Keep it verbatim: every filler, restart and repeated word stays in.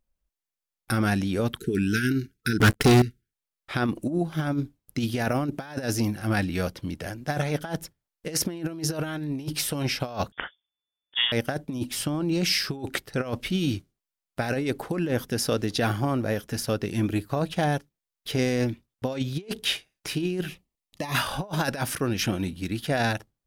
عملیات کلاً، البته هم او هم دیگران بعد از این عملیات میدن. در حقیقت اسم این رو میذارن نیکسون شاک. در حقیقت نیکسون یه شوک تراپی برای کل اقتصاد جهان و اقتصاد امریکا کرد که با یک تیر ده ها هدف رو نشانه گیری کرد